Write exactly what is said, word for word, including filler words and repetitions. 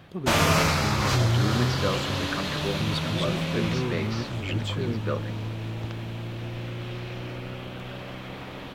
To room itself is a comfortable and well-equipped space in the Queen's building.